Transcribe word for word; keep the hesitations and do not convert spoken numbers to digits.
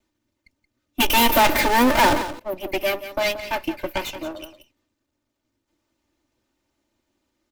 He gave that career up when he began playing hockey professionally.